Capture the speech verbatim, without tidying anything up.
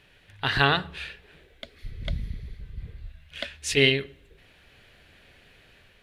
Ajá, sí.